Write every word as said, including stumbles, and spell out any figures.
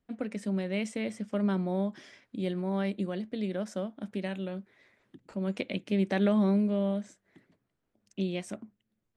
porque se humedece, se forma moho y el moho es- igual es peligroso aspirarlo. Como que hay que evitar los hongos y eso.